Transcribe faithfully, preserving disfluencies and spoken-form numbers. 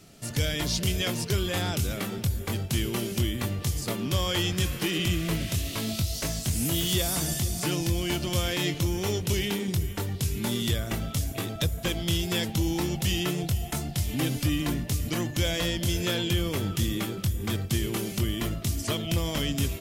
Пугаешь меня взглядом, и ты, увы, со мной не ты. Не я целую твои губы, не я, и это меня губит. Не ты, другая меня любит, не ты, увы, со мной не ты.